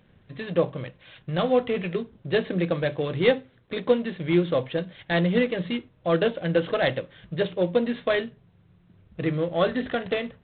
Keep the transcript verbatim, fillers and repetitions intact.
This is a document. Now what you have to do, just simply come back over here, click on this views option, and here you can see orders underscore item. Just open this file, remove all this content,